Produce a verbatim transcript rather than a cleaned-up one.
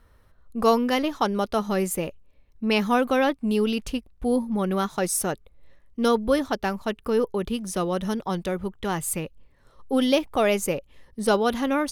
গংগালে সন্মত হয় যে মেহৰগড়ত নিওলিথিক পোহ মনোৱা শস্যত নব্বৈ শতাংশতকৈও অধিক যৱধন অন্তৰ্ভুক্ত আছে, উল্লেখ কৰে যে যৱধানৰ